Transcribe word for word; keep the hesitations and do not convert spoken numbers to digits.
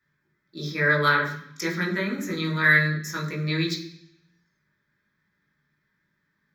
You hear a lot of different things and you learn something new each